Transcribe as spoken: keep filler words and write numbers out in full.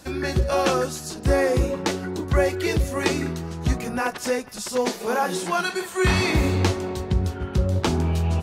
Us today, we're breaking free. You cannot take the soul, but I just wanna be free.